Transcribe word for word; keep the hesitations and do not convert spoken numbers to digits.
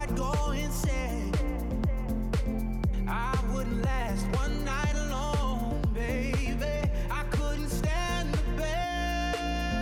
I'd go insane. I wouldn't last one night alone, baby. I couldn't stand the pain.